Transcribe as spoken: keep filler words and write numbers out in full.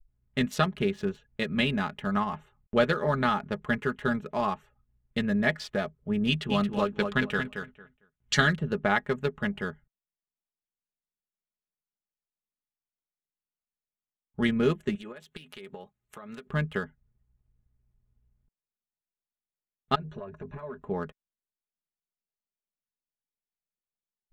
In some cases, it may not turn off. Whether or not the printer turns off, in the next step, we need to need unplug, to unplug the, printer. the printer. Turn to the back of the printer. Remove the U S B cable from the printer. Unplug the power cord.